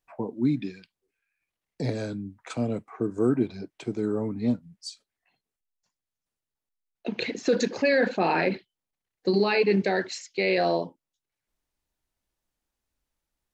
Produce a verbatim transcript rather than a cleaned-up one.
what we did and kind of perverted it to their own ends. Okay, so to clarify, the light and dark scale